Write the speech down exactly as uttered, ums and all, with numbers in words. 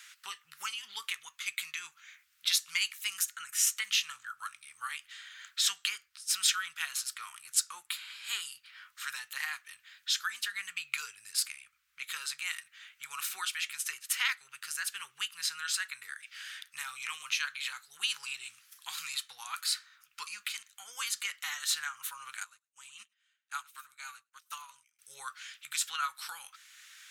But when you look at what Pig can do, just make things an extension of your running game, right? So get some screen passes going. It's okay for that to happen. Screens are going to be good in this game. Because, again, you want to force Michigan State to tackle because that's been a weakness in their secondary. Now, you don't want Jackie Jacques-Louis leading on these blocks, but you can always get Addison out in front of a guy like Wayne, out in front of a guy like Bartholomew, or you can split out Kroll.